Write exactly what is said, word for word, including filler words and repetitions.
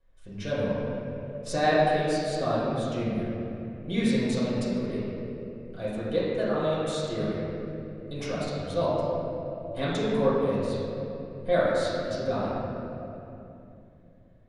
Finchero. Sad Case Styles, Junior Musing some antiquity. I forget that I am steering. Interesting result. Hampton Court is. Harris is a guy.